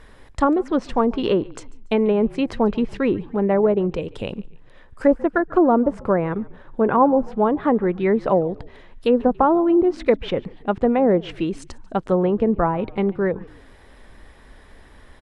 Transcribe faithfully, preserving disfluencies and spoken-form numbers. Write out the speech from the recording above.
Thomas was twenty-eight and Nancy twenty-three when their wedding day came. Christopher Columbus Graham, when almost one hundred years old, gave the following description of the marriage feast of the Lincoln bride and groom.